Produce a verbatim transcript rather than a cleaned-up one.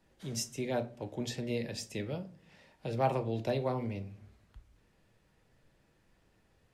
instigat pel conseller Esteve, es va revoltar igualment.